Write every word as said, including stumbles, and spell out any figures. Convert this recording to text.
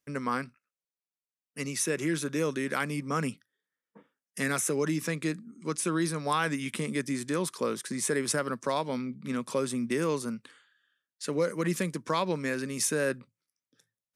friend of mine, and he said, here's the deal, dude. I need money. And I said, what do you think it, what's the reason why that you can't get these deals closed? Because he said he was having a problem, you know, closing deals. And so what, what do you think the problem is? And he said,